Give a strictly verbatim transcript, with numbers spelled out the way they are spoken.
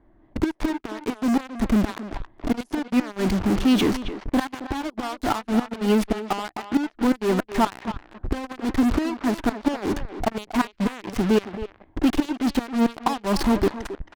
This temper is the one to combat, and is so virulent and contagious that I have thought it well to offer remedies that are at least worthy of a trial, though when the complaint has come hold, and the attack very severe, the case is generally almost hopeless.